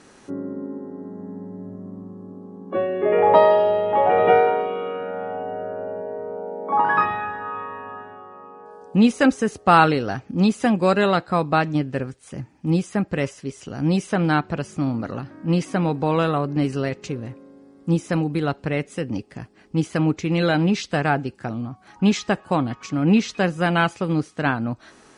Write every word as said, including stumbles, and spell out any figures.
Nisam se spalila, nisam gorela kao badnje drvce, nisam presvisla, nisam naprasno umrla, nisam obolela od neizlečive, nisam ubila predsjednika, nisam učinila ništa radikalno, ništa konačno, ništa za naslovnu stranu,